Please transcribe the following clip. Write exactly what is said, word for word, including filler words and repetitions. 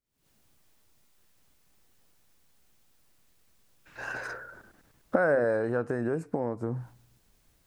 É, já tem dois pontos.